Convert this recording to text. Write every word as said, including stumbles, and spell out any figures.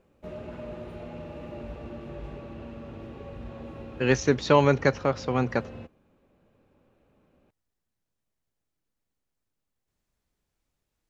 Réception vingt-quatre heures sur vingt-quatre.